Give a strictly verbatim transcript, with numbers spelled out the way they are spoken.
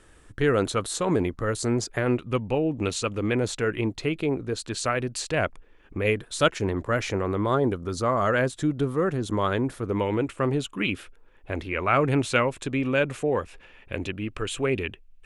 appearance of so many persons and the boldness of the minister in taking this decided step made such an impression on the mind of the Tsar as to divert his mind for the moment from his grief, and he allowed himself to be led forth and to be persuaded